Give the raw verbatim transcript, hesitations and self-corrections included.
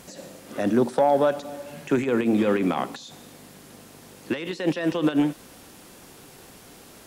and look forward to hearing your remarks. Ladies and gentlemen,